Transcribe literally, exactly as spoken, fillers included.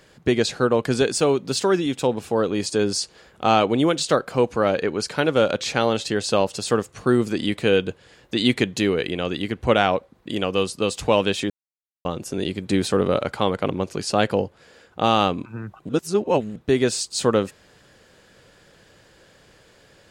biggest hurdle? Because so the story that you've told before, at least, is uh, when you went to start Copra, it was kind of a, a challenge to yourself to sort of prove that you could that you could do it. You know, that you could put out you know those those twelve issues a month, and that you could do sort of a, a comic on a monthly cycle. Um, mm-hmm. What's the well, biggest sort of